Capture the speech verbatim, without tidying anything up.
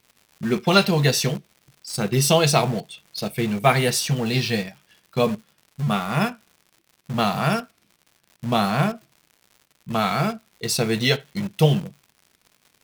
Le point d'interrogation, ça descend et ça remonte. Ça fait une variation légère, comme ma, ma, ma, ma, et ça veut dire une tombe.